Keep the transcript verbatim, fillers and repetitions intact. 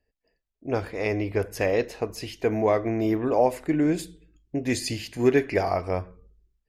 Nach einiger Zeit hat sich der Morgennebel aufgelöst und die Sicht wurde klarer.